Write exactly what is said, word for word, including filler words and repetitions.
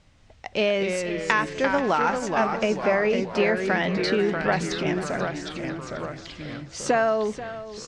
is, is after, after the loss the of a very, a very dear friend, dear to, friend breast to breast cancer. cancer. So,